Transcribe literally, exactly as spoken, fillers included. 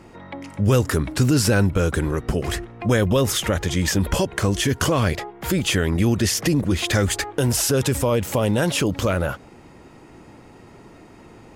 Welcome to the Zandbergen Report, where wealth strategies and pop culture collide, featuring your distinguished host and certified financial planner,